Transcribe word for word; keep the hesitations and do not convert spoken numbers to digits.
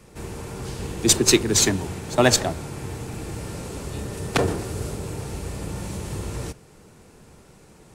this particular symbol. So let's go.